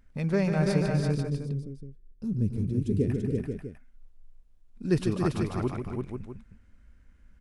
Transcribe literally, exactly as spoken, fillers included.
In vain I said, I'll make you do it again. Little I would.